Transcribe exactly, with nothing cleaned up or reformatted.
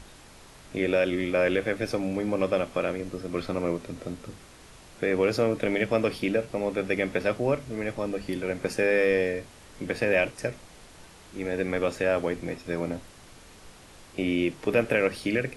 Y la, la del F F son muy monótonas para mí, entonces por eso no me gustan tanto. Eh, por eso terminé jugando healer, como desde que empecé a jugar, terminé jugando healer. Empecé de, empecé de Archer y me, me pasé a White Mage de buena. Y puta, entre los healers